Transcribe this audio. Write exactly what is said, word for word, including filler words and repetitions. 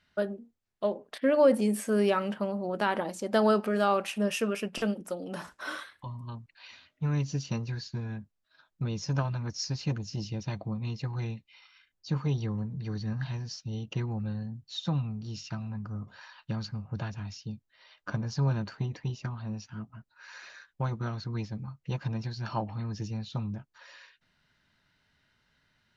嗯，哦，吃过几次阳澄湖大闸蟹，但我也不知道吃的是不是正宗的。哦，因为之前就是每次到那个吃蟹的季节，在国内就会就会有有人还是谁给我们送一箱那个阳澄湖大闸蟹，可能是为了推推销还是啥吧，我也不知道是为什么，也可能就是好朋友之间送的。